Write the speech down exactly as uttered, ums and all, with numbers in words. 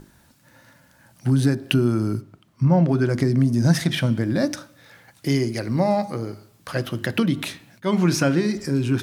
Vous êtes euh, membre de l'Académie des inscriptions et belles-lettres et également euh, prêtre catholique. Comme vous le savez, je